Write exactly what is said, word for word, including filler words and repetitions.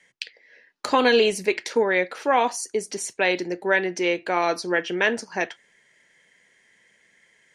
Connolly's Victoria Cross is displayed in the Grenadier Guards Regimental Headquarters.